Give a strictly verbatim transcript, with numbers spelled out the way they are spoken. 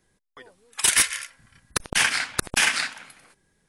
보이다.